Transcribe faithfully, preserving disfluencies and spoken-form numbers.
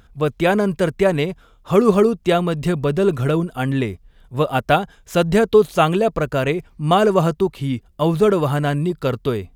व त्यानंतर त्याने हळूहळू त्यामध्ये बदल घडवून आणले व आता सध्या तो चांगल्या प्रकारे मालवाहतूक ही अवजड वाहनांनी करतोय.